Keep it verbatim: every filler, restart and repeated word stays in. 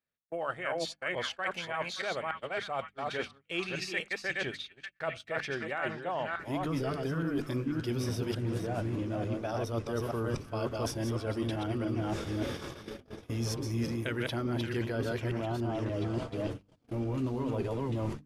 Four hits, thanks striking out seven. Well, that's not just eighty-six pitches. Cubs catcher Yan Gomes. He goes out there and gives us everything he's got. You know, he battles out there for five plus innings every time, and uh, you know, he's, he's every time I get guys hang around. Uh, you know, what in the world? Like, I don't know.